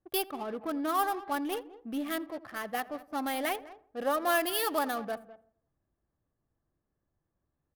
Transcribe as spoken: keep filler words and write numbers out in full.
केकहरूको नरमपनले बिहानको खाजाको समयलाई रमणीय बनाउँदछ।